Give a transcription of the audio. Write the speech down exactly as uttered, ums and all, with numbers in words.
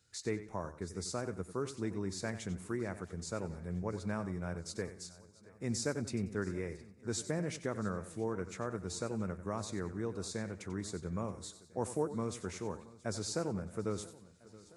State Park is the site of the first legally sanctioned free African settlement in what is now the United States. In seventeen thirty-eight, the Spanish governor of Florida chartered the settlement of Gracia Real de Santa Teresa de Mos, or Fort Mose for short, as a settlement for those